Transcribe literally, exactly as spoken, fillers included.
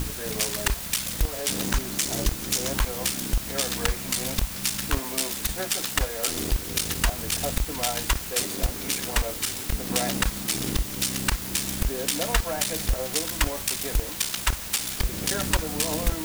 Very low light. Go ahead and use uh, the Banjo air abrasion unit to remove the surface layer on the customized space on each one of the brackets. The metal brackets are a little bit more forgiving. Be careful that we're only